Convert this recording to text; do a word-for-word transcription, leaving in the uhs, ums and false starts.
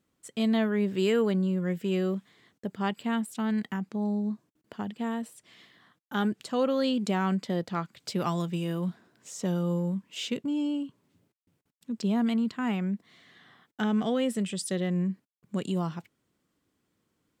In a review, when you review the podcast on Apple Podcasts, I'm totally down to talk to all of you. So shoot me a D M anytime. I'm always interested in what you all have